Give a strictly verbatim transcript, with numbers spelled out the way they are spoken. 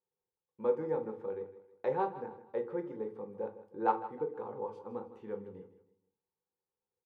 ꯃꯗꯨ ꯌꯥꯝꯅ ꯐꯔꯦ! ꯑꯩꯍꯥꯛꯅ ꯑꯩꯈꯣꯏꯒꯤ ꯂꯩꯐꯝꯗ ꯂꯥꯛꯄꯤꯕ ꯀꯥꯔ ꯋꯥꯁ ꯑꯃ ꯊꯤꯔꯝꯃꯤꯅꯦ꯫